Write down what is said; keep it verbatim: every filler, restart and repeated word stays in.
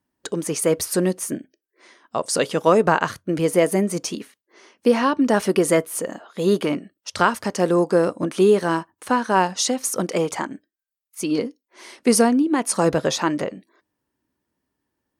um sich selbst zu nützen. Auf solche Räuber achten wir sehr sensitiv. Wir haben dafür Gesetze, Regeln, Strafkataloge und Lehrer, Pfarrer, Chefs und Eltern. Ziel? Wir sollen niemals räuberisch handeln.